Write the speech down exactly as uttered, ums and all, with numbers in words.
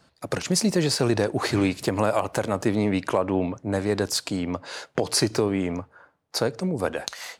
A proč myslíte, že se lidé uchylují k těmhle alternativním výkladům, nevědeckým, pocitovým? Co je k tomu vede?